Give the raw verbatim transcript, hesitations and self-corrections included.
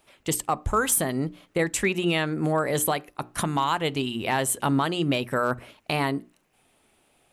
just a person. They're treating him more as like a commodity, as a money maker. And